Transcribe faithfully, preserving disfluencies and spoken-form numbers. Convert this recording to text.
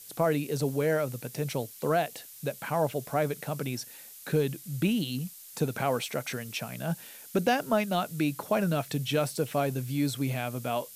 His party is aware of the potential threat that powerful private companies could be to the power structure in China, but that might not be quite enough to justify the views we have about